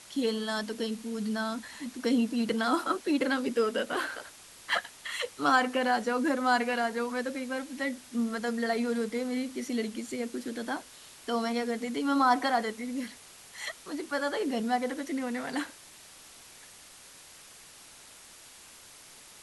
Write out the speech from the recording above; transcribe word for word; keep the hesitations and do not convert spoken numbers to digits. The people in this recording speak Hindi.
खेलना तो कहीं कूदना तो कहीं पीटना पीटना भी तो होता था। मार कर आ जाओ, घर मार कर आ जाओ। मैं तो कई बार पता है मतलब लड़ाई हो रही होती है मेरी किसी लड़की से या कुछ होता था, तो मैं क्या करती थी, मैं मार कर आ जाती थी घर। मुझे पता था कि घर में आके तो कुछ नहीं होने वाला।